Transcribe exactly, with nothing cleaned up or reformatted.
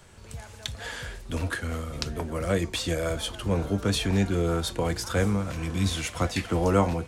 Donc, euh, donc voilà, et puis euh, surtout un gros passionné de sport extrême. À la base, je pratique le roller moi